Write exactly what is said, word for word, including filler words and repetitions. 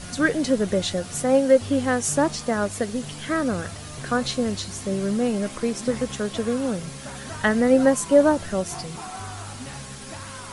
has written to the bishop, saying that he has such doubts that he cannot conscientiously remain a priest of the Church of England, and that he must give up Helston.